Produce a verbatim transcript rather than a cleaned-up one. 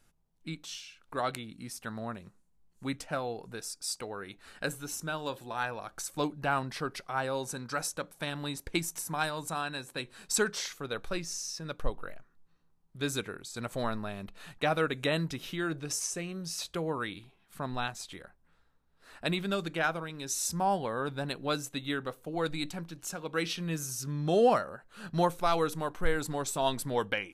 Each groggy Easter morning, we tell this story as the smell of lilacs float down church aisles and dressed-up families paste smiles on as they search for their place in the program. Visitors in a foreign land gathered again to hear the same story from last year. And even though the gathering is smaller than it was the year before, the attempted celebration is more. More flowers, more prayers, more songs, more babes.